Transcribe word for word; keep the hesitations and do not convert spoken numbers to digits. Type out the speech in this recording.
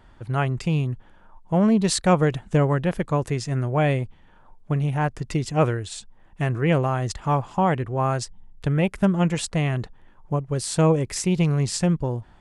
of nineteen, only discovered there were difficulties in the way when he had to teach others, and realized how hard it was to make them understand what was so exceedingly simple